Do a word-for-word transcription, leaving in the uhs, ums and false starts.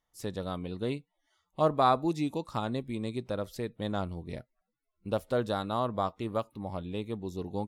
سے جگہ مل گئی اور بابو جی کو کھانے پینے کی طرف سے اطمینان ہو گیا۔ دفتر جانا اور باقی وقت محلے کے بزرگوں